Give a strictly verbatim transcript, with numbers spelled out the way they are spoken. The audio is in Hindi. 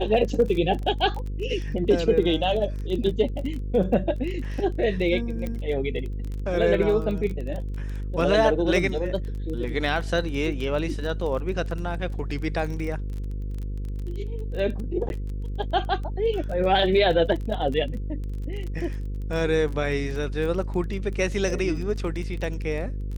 अगर छूट गई ना घंटी छूट अरे गई ना अगर ये नीचे फिर देखे कितनी पिटाई होगी तेरी। मतलब अरे लड़कियों को कम राम पीटते थे ना, तो बोला मतलब यार, लड़कों को तो लेकिन जबरदस्त पीटते लेकिन यार सर ये ये वाली सजा तो और भी खतरनाक है, खुटी भी टांग दिया। थे। भाई आवाज भी आ जाता है ना, आ जाते। अरे भाई सच में मतलब खूंटी पे कैसी लग रही होगी वो छोटी सी टंग के है।